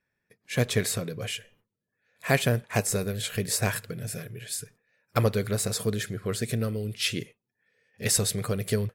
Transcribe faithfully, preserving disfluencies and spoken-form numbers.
شاید چهل ساله باشه. هرچند حد زدنش خیلی سخت به نظر میرسه. اما داگلاس از خودش میپرسه که نام اون چیه. احساس میکنه که اون